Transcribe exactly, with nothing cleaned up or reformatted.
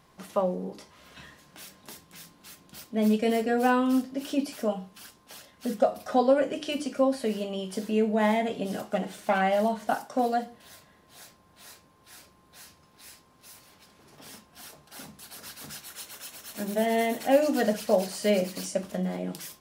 fold. Then you're going to go around the cuticle. We've got colour at the cuticle, so you need to be aware that you're not going to file off that colour. And then over the full surface of the nail.